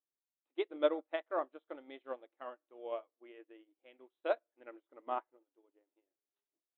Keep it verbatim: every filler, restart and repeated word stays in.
To get the middle packer, I'm just going to measure on the current door where the handles sit, and then I'm just going to mark it on the door jamb here.